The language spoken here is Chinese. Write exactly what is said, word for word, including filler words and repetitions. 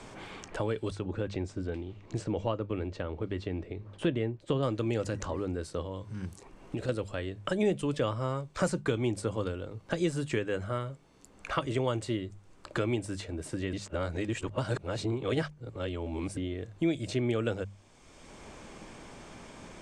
他会无时无刻监视着你，你什么话都不能讲，会被监听。所以连周遭人都没有在讨论的时候，嗯，你开始怀疑啊，因为主角他他是革命之后的人，他一直觉得他他已经忘记革命之前的世界历史啊，那历史都很啊新有呀，哎呦我们是因为已经没有任何。